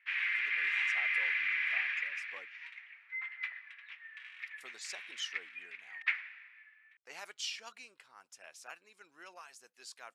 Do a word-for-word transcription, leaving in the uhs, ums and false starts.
for the Nathan's Hot Dog Eating Contest, but for the second straight year now, they have a chugging contest. I didn't even realize that this got